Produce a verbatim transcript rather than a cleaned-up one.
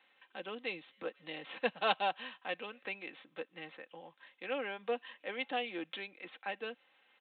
I don't think it's bird nest. I don't think it's bird nest at all. You know, remember every time you drink, it's either